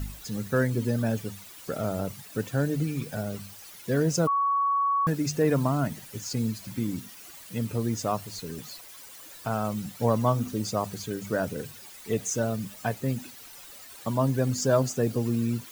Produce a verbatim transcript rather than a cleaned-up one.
and referring to them as uh, fraternity, uh, there is a fraternity state of mind, it seems to be, in police officers, um, or among police officers, rather. It's, um, I think, among themselves, they believe